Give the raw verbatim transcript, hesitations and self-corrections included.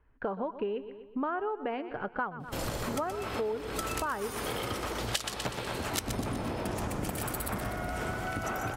કહો કે મારો bank account one four five